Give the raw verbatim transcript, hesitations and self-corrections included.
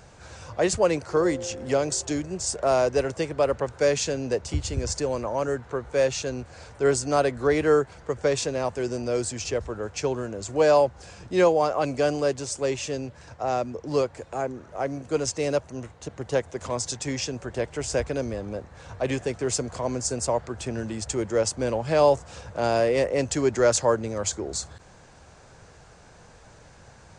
I just want to encourage young students uh, that are thinking about a profession, that teaching is still an honored profession. There is not a greater profession out there than those who shepherd our children as well. You know, on, on gun legislation, um, look, I'm, I'm going to stand up to protect the Constitution, protect our Second Amendment. I do think there's some common sense opportunities to address mental health uh, and, and to address hardening our schools.